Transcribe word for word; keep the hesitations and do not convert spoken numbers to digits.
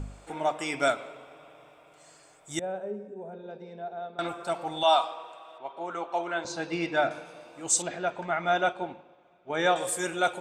رقيبا يا أيها الذين آمنوا اتقوا الله وقولوا قولا سديدا يصلح لكم أعمالكم ويغفر لكم